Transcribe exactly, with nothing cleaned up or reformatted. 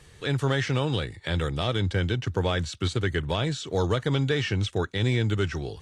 information only and are not intended to provide specific advice or recommendations for any individual.